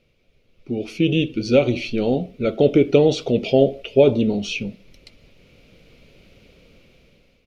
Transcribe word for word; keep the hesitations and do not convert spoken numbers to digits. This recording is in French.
Pour Philippe Zarifian, la compétence comprend trois dimensions.